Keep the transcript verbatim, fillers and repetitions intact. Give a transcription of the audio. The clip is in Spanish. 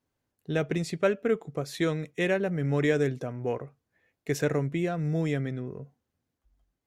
La principal preocupación era la memoria del tambor, que se rompía muy a menudo.